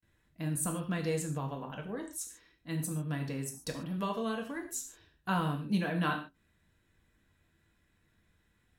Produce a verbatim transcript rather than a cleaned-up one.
And some of my days involve a lot of words, and some of my days don't involve a lot of words. Um, you know, I'm not